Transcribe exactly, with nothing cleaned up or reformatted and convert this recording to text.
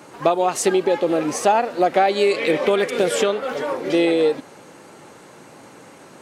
Vamos a semipeatonalizar la calle en toda la extensión de